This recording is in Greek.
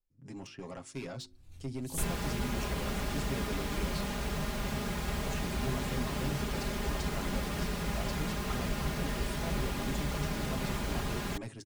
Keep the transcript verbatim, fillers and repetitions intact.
δημοσιογραφίας και γενικότερα της δημοσιογραφικής διοντολογίας. Το συγκεκριμένο θέμα δεν έχει τέσσερα να κάνει με τις εξετάσεις, αλλά υπάρχουν εφτά διαγωνίζοντας την Τράπεζα Χρημάτων μέχρι